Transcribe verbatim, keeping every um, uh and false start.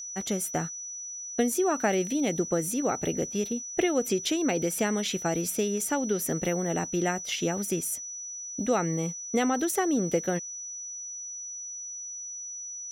acesta. În ziua care vine după ziua pregătirii, preoții cei mai de seamă și fariseii s-au dus împreună la Pilat și i-au zis: Doamne, ne-am adus aminte că